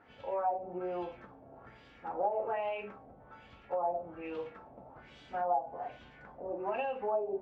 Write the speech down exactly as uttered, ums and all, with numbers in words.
or I can do my right leg, or I can do my left leg. And what you want to avoid is